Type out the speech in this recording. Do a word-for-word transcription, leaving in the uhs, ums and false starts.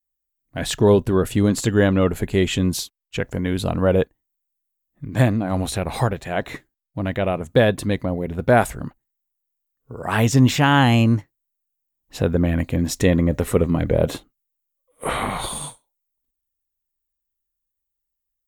I scrolled through a few Instagram notifications, checked the news on Reddit, and then I almost had a heart attack when I got out of bed to make my way to the bathroom. "Rise and shine," said the mannequin standing at the foot of my bed.